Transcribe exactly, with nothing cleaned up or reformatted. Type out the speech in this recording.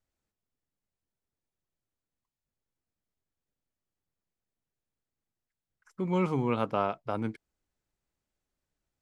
흐물흐물하다. 나는